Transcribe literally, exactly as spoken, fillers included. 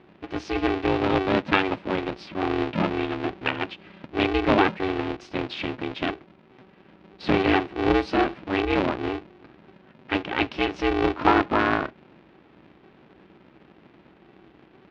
But the signal will go over a time before he gets thrown into a main event match, maybe go after the United States Championship. So you have Rusev, Randy Orton. I, I can't see Luke Harper